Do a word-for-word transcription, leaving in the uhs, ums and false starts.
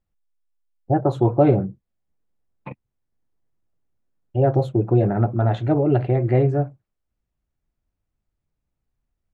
هي تسويقيا. هي تسويقيا، انا ما انا عشان كده بقول لك هي الجايزه.